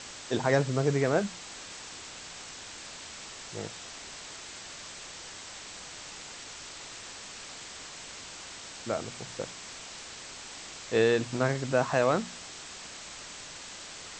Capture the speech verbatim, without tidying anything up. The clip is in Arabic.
الحاجة اللي في دماغك دي جماد؟ ماشي. لا مش مفترس. اللي في دماغك ده حيوان؟